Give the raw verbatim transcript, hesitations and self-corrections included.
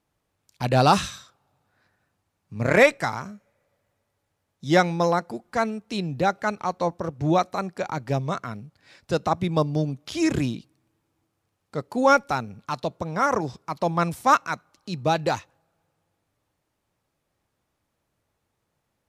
adalah mereka yang melakukan tindakan atau perbuatan keagamaan tetapi memungkiri kekuatan atau pengaruh atau manfaat ibadah.